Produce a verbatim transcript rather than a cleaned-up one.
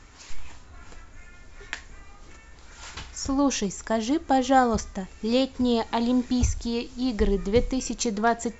слушай скажи пожалуйста летние олимпийские игры две тысячи двадцать